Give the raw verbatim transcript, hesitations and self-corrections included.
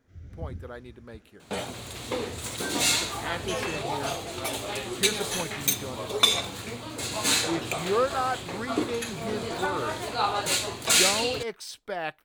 point that I need to make here. Add this in here. Here's the point you need to understand. If you're not reading his word, don't expect